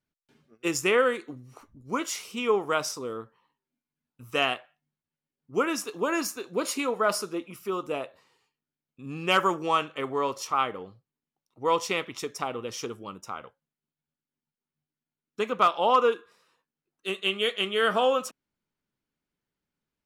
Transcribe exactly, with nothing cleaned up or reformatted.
is there which heel wrestler that what is the, what is the which heel wrestler that you feel that never won a world title, world championship title that should have won a title? Think about all the in, in your in your whole entire